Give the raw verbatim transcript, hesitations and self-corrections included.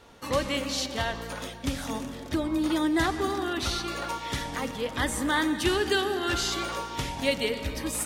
خودش کرد. میخوام دنیا نباشه اگه از من جدا شه، یه دل تو